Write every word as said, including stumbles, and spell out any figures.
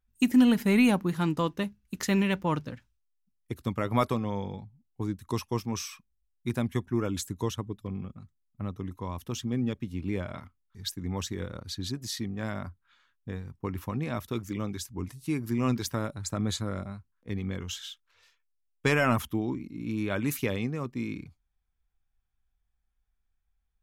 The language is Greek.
ή την ελευθερία που είχαν τότε οι ξένοι ρεπόρτερ. Εκ των πραγμάτων ο, ο δυτικός κόσμος ήταν πιο πλουραλιστικός από τον ανατολικό. Αυτό σημαίνει μια ποικιλία στη δημόσια συζήτηση, μια ε, πολυφωνία. Αυτό εκδηλώνεται στην πολιτική, εκδηλώνεται στα, στα μέσα ενημέρωσης. Πέραν αυτού, η αλήθεια είναι ότι